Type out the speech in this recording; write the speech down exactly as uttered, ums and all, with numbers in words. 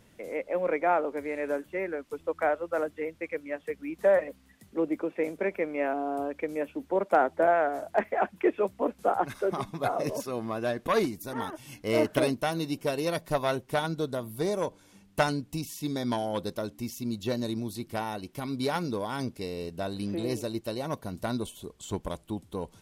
è, è un regalo che viene dal cielo, in questo caso dalla gente che mi ha seguita e lo dico sempre, che mi ha, che mi ha supportata e anche sopportata. No, diciamo. Beh, insomma, dai, poi insomma, eh, trenta anni di carriera cavalcando davvero tantissime mode, tantissimi generi musicali, cambiando anche dall'inglese sì. all'italiano, cantando so- soprattutto